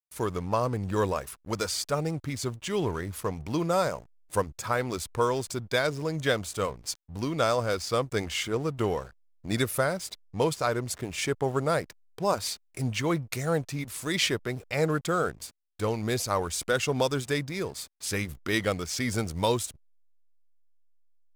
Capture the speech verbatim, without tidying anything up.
for the mom in your life with a stunning piece of jewelry from Blue Nile. From timeless pearls to dazzling gemstones, Blue Nile has something she'll adore. Need it fast? Most items can ship overnight. Plus, enjoy guaranteed free shipping and returns. Don't miss our special Mother's Day deals. Save big on the season's most